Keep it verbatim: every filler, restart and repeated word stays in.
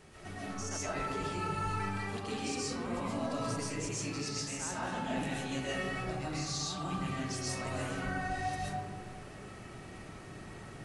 Sabe por quê? Porque isso provou você ter sido dispensado na minha vida. É um sonho nessa história.